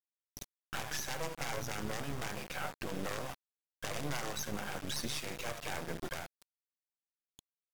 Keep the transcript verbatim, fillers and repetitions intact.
اکثر فرزندان ملک عبدالله در این مراسم عروسی شرکت کرده بودند.